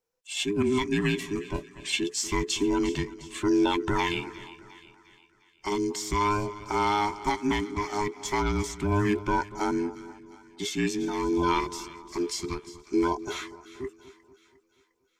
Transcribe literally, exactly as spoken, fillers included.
She wouldn't let me read her book. She said she wanted it from my brain. And so, uh, that meant that I'd tell her the story, but, um, just using my own words, and sort of not